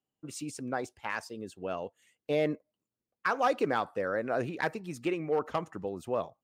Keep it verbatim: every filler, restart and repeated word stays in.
to see some nice passing as well. And I like him out there, and uh, he, I think he's getting more comfortable as well.